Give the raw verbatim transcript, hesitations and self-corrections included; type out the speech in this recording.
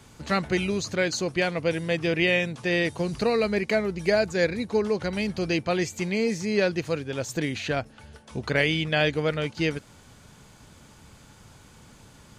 Trump illustra il suo piano per il Medio Oriente, controllo americano di Gaza e ricollocamento dei palestinesi al di fuori della striscia. Ucraina, il governo di Kiev